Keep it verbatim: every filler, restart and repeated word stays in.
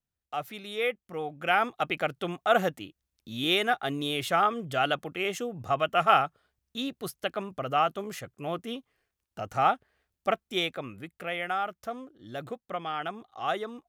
अफ़िलियेट् program अपि कर्तुम् अर्हति, येन अन्येषां जालपुटेषु भवतः ईपुस्तकं प्रदातुं शक्नोति, तथा प्रत्येकं विक्रयणार्थं लघुप्रमाणम् आयम्